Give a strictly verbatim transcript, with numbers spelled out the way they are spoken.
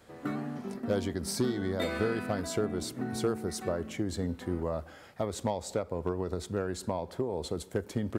As you can see, we had a very fine surface, surface by choosing to uh, have a small step over with a very small tool. So it's fifteen